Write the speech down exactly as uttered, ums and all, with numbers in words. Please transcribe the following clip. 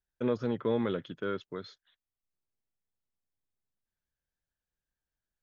No sé ni cómo me la quité después.